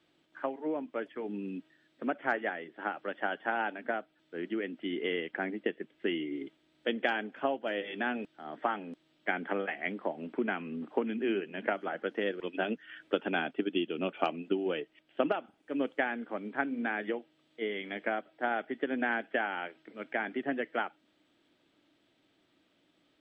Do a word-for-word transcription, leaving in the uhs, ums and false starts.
เข้าร่วมประชุมสมัชชาใหญ่สหประชาชาตินะครับหรือ ยู เอ็น จี เอ ครั้งที่เจ็ดสิบสี่เป็นการเข้าไปนั่งฟังการแถลงของผู้นำคนอื่นๆนะครับหลายประเทศรวมทั้งประธานาธิบดีโดนัลด์ทรัมป์ด้วยสำหรับกำหนดการของท่านนายกเองนะครับถ้าพิจารณาจากกำหนดการที่ท่านจะกลับ